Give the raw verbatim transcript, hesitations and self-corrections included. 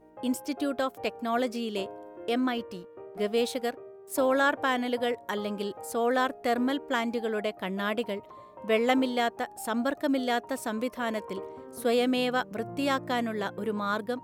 institute of ടെക്നോളജിയിലെ (M I T) ഗവേഷകർ solar പാനലുകൾ അല്ലെങ്കിൽ സോളാർ തെർമൽ പ്ലാന്റുകളുടെ കണ്ണാടികൾ വെള്ളമില്ലാത്ത, സമ്പർക്കമില്ലാത്ത സംവിധാനത്തിൽ സ്വയമേവ വൃത്തിയാക്കാനുള്ള ഒരു മാർഗ്ഗം